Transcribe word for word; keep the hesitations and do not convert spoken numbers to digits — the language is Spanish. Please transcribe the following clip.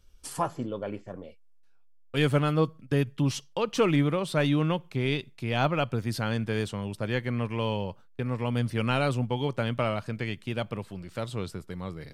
fácil localizarme. Oye, Fernando, de tus ocho libros hay uno que, que habla precisamente de eso. Me gustaría que nos lo, que nos lo mencionaras un poco también para la gente que quiera profundizar sobre estos temas de,